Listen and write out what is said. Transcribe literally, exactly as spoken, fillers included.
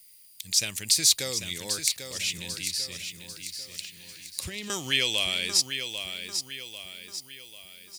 In San Francisco, San New York, Francisco, Washington, D C Kramer realized, Kramer realized, Kramer realized, realized